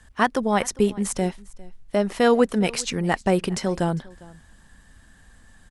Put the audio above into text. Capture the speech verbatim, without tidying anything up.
Add the whites beaten stiff, then fill with the mixture and let bake until done.